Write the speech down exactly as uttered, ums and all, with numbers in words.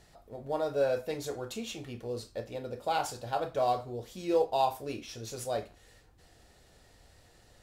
One of the things that we're teaching people is at the end of the class is to have a dog who will heel off leash. So this is like